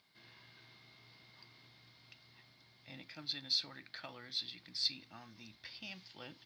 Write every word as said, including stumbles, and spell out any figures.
And it comes in assorted colors, as you can see on the pamphlet.